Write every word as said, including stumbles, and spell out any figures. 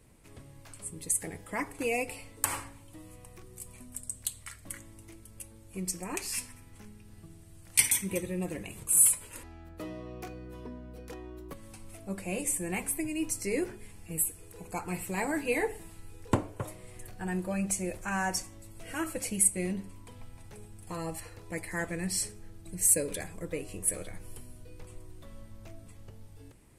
So I'm just going to crack the egg into that and give it another mix. Okay, so the next thing I need to do is I've got my flour here, and I'm going to add half a teaspoon of bicarbonate of soda or baking soda.